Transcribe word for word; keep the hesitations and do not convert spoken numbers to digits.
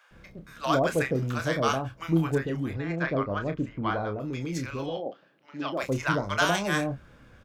ร้อยเปอร์เซ็นต์เข้าใจป่ะมึงควรจะอยู่ให้แน่ใจก่อนว่าสิบสี่วันแล้วมึงไม่มีเชื้อโรคมึงจะออกไปทีหลังก็ได้ไง